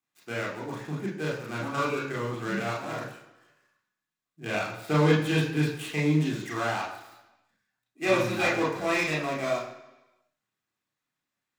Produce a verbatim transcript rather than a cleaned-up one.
there, but look at this, and I know it goes right out there. Yeah, so it just, this changes drafts. Yeah, it's like we're playing in like a,